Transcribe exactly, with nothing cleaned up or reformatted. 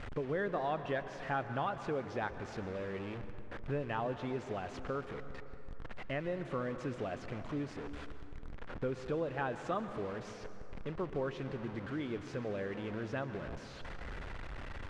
But where the objects have not so exact a similarity, the analogy is less perfect, and the inference is less conclusive, though still it has some force in proportion to the degree of similarity and resemblance.